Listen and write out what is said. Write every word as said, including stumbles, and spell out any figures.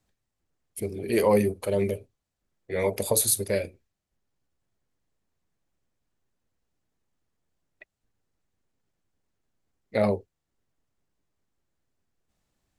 في ال إيه آي والكلام ده، يعني هو التخصص بتاعي. اه.